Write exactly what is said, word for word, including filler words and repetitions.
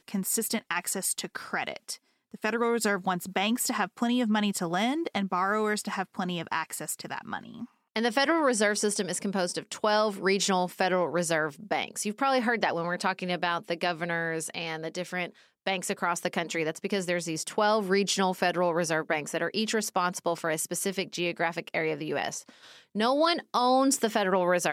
consistent access to credit. The Federal Reserve wants banks to have plenty of money to lend and borrowers to have plenty of access to that money. And the Federal Reserve System is composed of twelve regional Federal Reserve banks. You've probably heard that when we're talking about the governors and the different banks across the country. That's because there's these twelve regional Federal Reserve banks that are each responsible for a specific geographic area of the U S. No one owns the Federal Reserve.